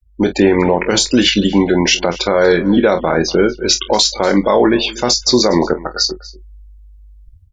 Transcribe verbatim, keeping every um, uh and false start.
Mit dem nordöstlich liegenden Stadtteil Niederweisel ist Ostheim baulich fast zusammengewachsen.